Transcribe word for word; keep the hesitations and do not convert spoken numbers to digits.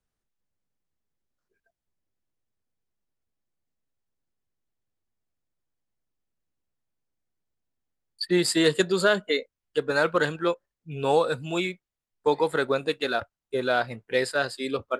Sí, sí, es que tú sabes que, que penal, por ejemplo, no es muy poco frecuente que, la, que las empresas, así, los